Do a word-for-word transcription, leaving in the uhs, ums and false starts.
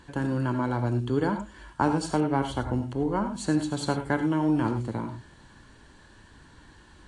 en una mala aventura, ha de salvar-se com puga sense cercar-ne una altra.